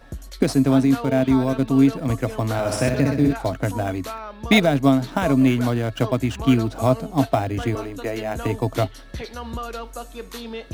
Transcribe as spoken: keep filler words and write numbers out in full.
Köszöntöm az Inforádió hallgatóit, a mikrofonnál a szerkesztő Farkas Dávid. Vívásban három-négy magyar csapat is kijuthat a párizsi olimpiai játékokra.